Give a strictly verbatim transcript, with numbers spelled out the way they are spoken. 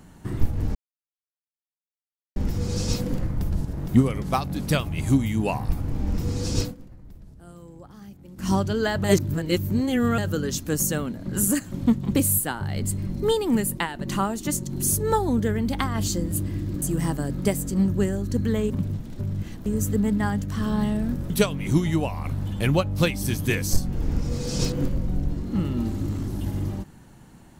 You are about to tell me who you are. Oh, I've been called a labyrinth if devilish personas. Besides, meaningless avatars just smolder into ashes. You have a destined will to blame. Use the Midnight Pyre. Tell me who you are, and what place is this? Hmm.